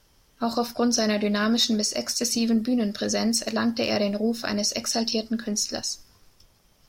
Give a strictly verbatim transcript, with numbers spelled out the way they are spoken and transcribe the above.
Auch aufgrund seiner dynamischen bis exzessiven Bühnenpräsenz erlangte er den Ruf eines exaltierten Künstlers.